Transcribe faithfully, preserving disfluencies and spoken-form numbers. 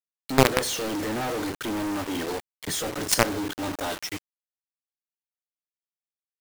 io adesso ho il denaro che prima non avevo, che so apprezzare tutti i vantaggi.